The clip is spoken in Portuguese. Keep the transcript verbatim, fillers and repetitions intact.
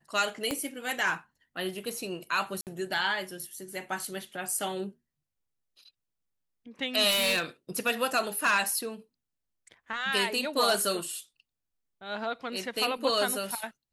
Claro que nem sempre vai dar, mas eu digo assim, há possibilidades, ou se você quiser partir mais pra ação. Entendi. É, você pode botar no fácil. Ah, ele tem eu puzzles. Aham, uhum, quando ele você fala puzzles. botar no fácil.